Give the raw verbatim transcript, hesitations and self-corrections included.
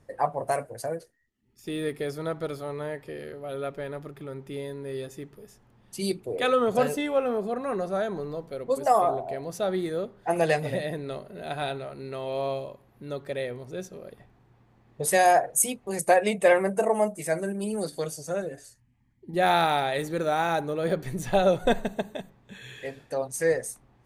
aportar, pues, ¿sabes? Sí, de que es una persona que vale la pena porque lo entiende y así, pues. Sí, pues, Que a lo o mejor sea, sí o a lo mejor no, no sabemos, ¿no? Pero pues pues por lo que no, hemos sabido, ándale, ándale. eh, no, ajá, no, no, no creemos eso, vaya. O sea, sí, pues está literalmente romantizando el mínimo esfuerzo, ¿sabes? Ya, es verdad, no lo había pensado. Entonces,